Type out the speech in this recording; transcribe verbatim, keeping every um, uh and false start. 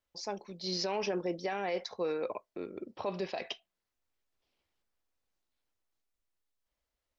cinq ou dix ans, j'aimerais bien être euh, euh, prof de fac.